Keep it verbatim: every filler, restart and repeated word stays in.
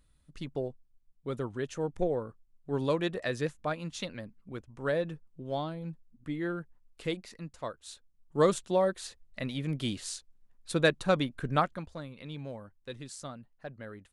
People, whether rich or poor, were loaded as if by enchantment with bread, wine, beer, cakes and tarts, roast larks, and even geese, so that Tubby could not complain any more that his son had married